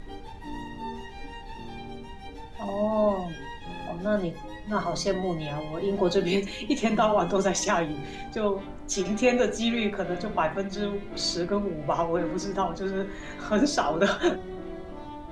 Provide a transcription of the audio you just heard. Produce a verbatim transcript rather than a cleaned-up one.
哦，哦，那你那好羡慕你啊！我英国这边一天到晚都在下雨，就晴天的几率可能就百分之十跟五吧，我也不知道，就是很少的。